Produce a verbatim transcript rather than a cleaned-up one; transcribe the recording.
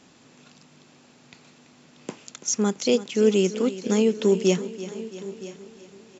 смотреть юрий дудь на ютубе